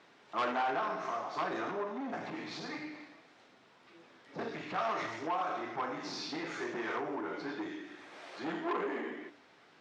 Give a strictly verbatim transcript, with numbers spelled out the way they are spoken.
en allant en français, ils ont mis l'accusé. Puis quand je vois des politiciens fédéraux, là, tu sais, des, des oui,